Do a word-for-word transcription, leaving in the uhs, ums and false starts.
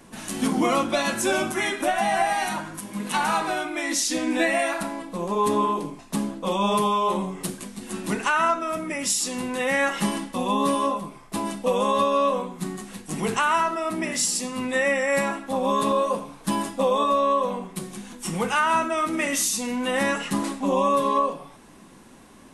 The world better prepare when I'm a missionaire. Oh, oh, when I'm a missionaire. Oh, oh, when I'm a missionaire. Oh, oh, when I'm a missionaire. Oh.